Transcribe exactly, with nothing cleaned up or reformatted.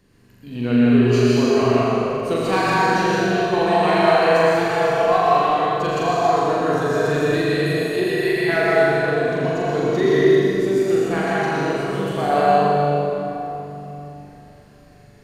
you know, you really should work on. So tax officials will call the I R S uh, to talk to the representative if, if they have a, a much of a dig, since their tax returns are e-filed.